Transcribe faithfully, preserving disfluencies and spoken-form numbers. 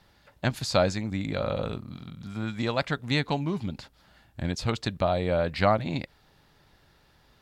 emphasizing the, uh, the the electric vehicle movement. And it's hosted by uh, Johnny.